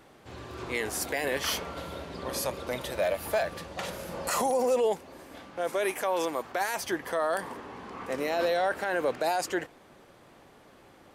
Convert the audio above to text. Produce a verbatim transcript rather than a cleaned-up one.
in Spanish or something to that effect. Cool little, my buddy calls them a bastard car, and yeah, they are kind of a bastard.